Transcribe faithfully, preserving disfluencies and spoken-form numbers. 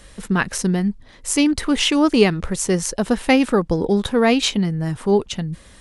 of Maximin seemed to assure the empresses of a favourable alteration in their fortune.